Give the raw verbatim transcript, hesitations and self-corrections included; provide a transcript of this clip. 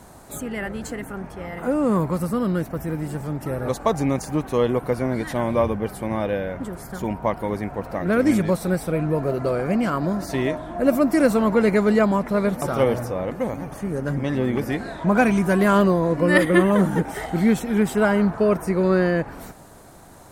Sì, le radici e le frontiere. Oh, cosa sono noi Spazio Radici e Frontiere? Lo spazio innanzitutto è l'occasione che ci hanno dato per suonare Giusto. Su un palco così importante. Le radici quindi... possono essere il luogo da dove veniamo? Sì. E le frontiere sono quelle che vogliamo attraversare. Attraversare, bravo. Sì, meglio di così. Magari l'italiano con, con riuscirà a imporsi come...